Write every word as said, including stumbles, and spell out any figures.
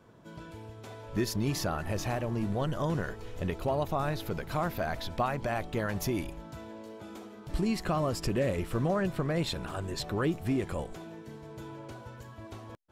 This Nissan has had only one owner and it qualifies for the Carfax buyback guarantee. Please call us today for more information on this great vehicle.